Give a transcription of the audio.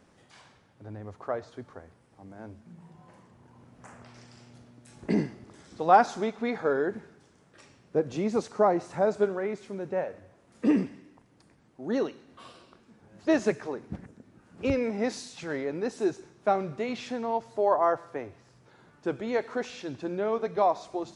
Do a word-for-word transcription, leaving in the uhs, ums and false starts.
In the name of Christ we pray. Amen. So last week we heard that Jesus Christ has been raised from the dead. Really. Physically. In history. And this is foundational for our faith. To be a Christian, to know the gospel, is